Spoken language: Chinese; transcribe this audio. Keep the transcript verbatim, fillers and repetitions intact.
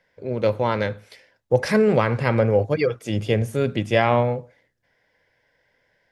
物的话呢，我看完他们，我会有几天是比较